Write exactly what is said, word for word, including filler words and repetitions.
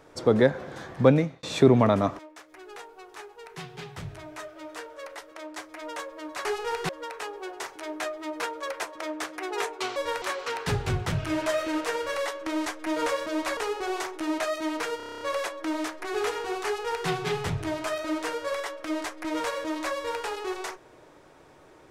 ಬಗ್ಗೆ ಬನ್ನಿ ಶುರು ಮಾಡೋಣ.